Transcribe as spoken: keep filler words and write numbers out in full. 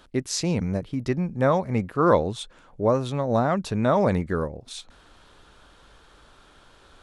It seemed that he didn't know any girls, wasn't allowed to know any girls.